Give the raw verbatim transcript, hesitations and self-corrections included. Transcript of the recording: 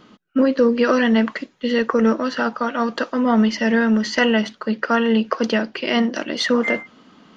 Muidugi oleneb kütusekulu osakaal auto omamise rõõmust sellest, kui kalli Kodiaqi endale suudad.